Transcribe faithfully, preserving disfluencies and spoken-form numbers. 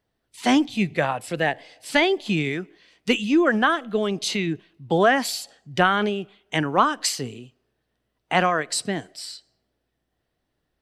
Thank you, God, for that. Thank you that you are not going to bless Donnie and Roxy at our expense.